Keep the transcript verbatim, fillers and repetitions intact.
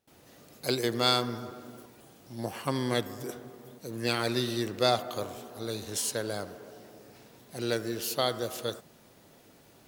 الإمام محمد بن علي الباقر عليه السلام، الذي صادفت